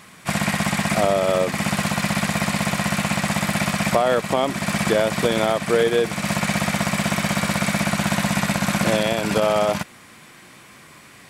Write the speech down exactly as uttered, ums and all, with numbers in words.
Uh, fire pump, gasoline operated, and uh,